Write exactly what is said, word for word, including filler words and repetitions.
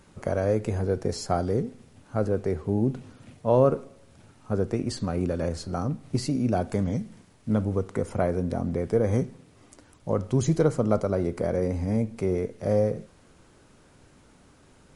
कह रहा है कि हज़रत साले, हज़रत हूद और हज़रत इस्माईल अलैहिस्सलाम इसी इलाके में नबूवत के फ़राइज़ अंजाम देते रहे। और दूसरी तरफ अल्लाह ताला ये कह रहे हैं कि ए